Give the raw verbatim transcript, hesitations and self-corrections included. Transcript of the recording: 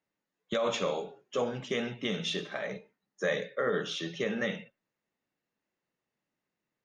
要求中天电视台在二十天内